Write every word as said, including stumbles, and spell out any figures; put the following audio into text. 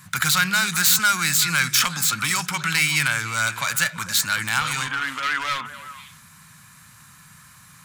Because I know the snow is, you know, troublesome, but you're probably, you know, uh, quite adept with the snow now. Well, you're... we're doing very well.